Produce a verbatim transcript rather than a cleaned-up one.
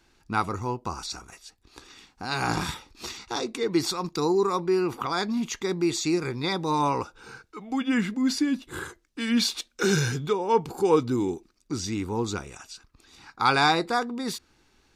navrhol pásavec. Ah, aj keby som to urobil, v chladničke by syr nebol. Budeš musieť ísť do obchodu, zývol zajac. Ale aj tak by